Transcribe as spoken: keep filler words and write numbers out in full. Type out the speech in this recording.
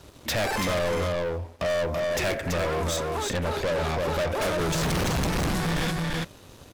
techno of technos in a playoff if I've ever seen.